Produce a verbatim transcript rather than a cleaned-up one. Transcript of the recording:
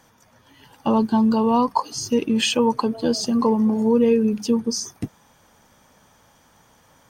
Abaganga bakoze ibishoboka byose ngo bamuvure biba iby'ubusa.